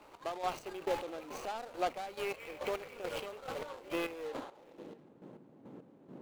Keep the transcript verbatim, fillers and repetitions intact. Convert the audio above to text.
Vamos a semi-peatonalizar la calle con extensión de